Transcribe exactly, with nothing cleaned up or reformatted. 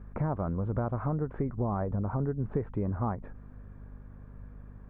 cavern was about one hundred feet wide and one hundred fifty in height.